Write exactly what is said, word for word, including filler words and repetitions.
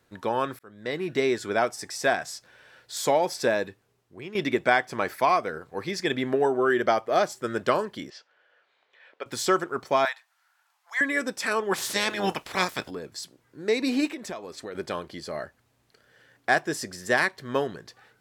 gone for many days without success, Saul said, "We need to get back to my father, or he's going to be more worried about us than the donkeys." But the servant replied, "We're near the town where Samuel the prophet lives. Maybe he can tell us where the donkeys are." At this exact moment,